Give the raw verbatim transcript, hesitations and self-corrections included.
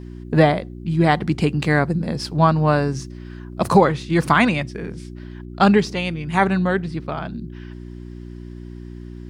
that you had to be taken care of in this. One was, of course, your finances, understanding, having an emergency fund,